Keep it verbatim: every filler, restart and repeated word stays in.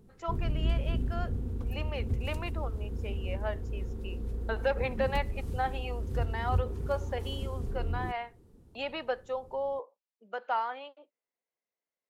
बच्चों के लिए एक लिमिट लिमिट होनी चाहिए हर चीज की। मतलब इंटरनेट इतना ही यूज करना है और उसका सही यूज करना है, ये भी बच्चों को बताएं